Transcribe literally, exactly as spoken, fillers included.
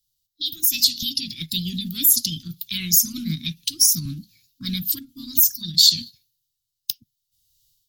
He was educated at the University of Arizona at Tucson on a football scholarship.